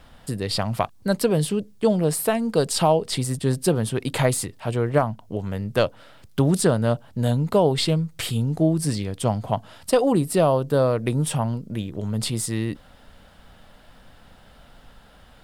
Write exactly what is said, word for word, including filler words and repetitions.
的想法。那这本书用了三个超，其实就是这本书一开始他就让我们的读者呢能够先评估自己的状况。在物理治疗的临床里，我们其实